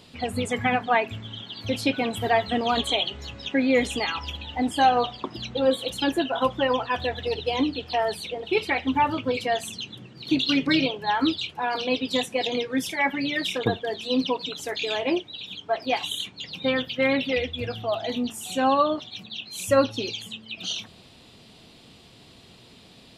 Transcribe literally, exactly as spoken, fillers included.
because these are kind of like the chickens that I've been wanting for years now. And so it was expensive, but hopefully I won't have to ever do it again, because in the future I can probably just keep rebreeding them. Um, maybe just get a new rooster every year so that the gene pool keeps circulating. But yes, they're very, very beautiful and so, so cute.